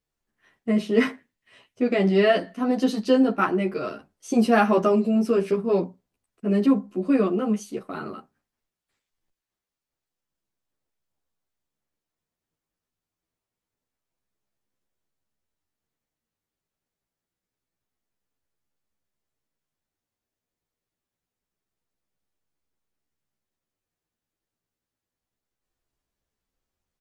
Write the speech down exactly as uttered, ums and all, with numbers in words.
但是就感觉他们就是真的把那个兴趣爱好当工作之后，可能就不会有那么喜欢了。